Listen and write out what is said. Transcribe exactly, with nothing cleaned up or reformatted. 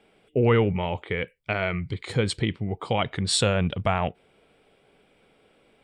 oil market um, because people were quite concerned about